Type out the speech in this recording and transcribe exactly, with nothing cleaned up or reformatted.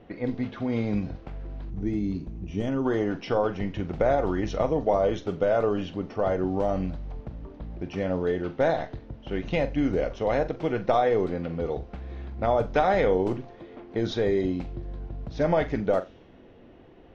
in between the generator charging to the batteries, otherwise the batteries would try to run the generator back. So you can't do that. So I had to put a diode in the middle. Now a diode is a semiconductor